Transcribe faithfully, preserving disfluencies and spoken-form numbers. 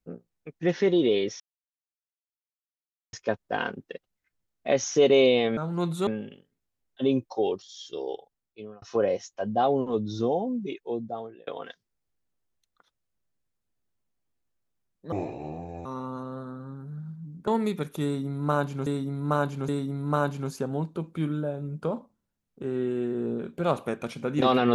Mh, preferirei s scattante. Essere, Da uno zo mhmm, rincorso in una foresta da uno zombie o da un leone? Ma zombie perché immagino che immagino che immagino sia molto più lento, ehm, però aspetta c'è da dire Non che hanno